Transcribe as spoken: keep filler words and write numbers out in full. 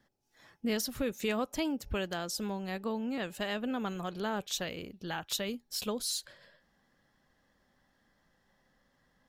Det är så sjukt, för jag har tänkt på det där så många gånger. För även när man har lärt sig, lärt sig slåss,